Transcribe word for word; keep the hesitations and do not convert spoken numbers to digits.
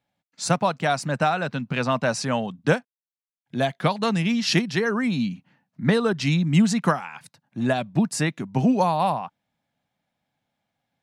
Ce podcast métal est une présentation de la cordonnerie chez Jerry, Melody Musicraft, la boutique Brouhaha,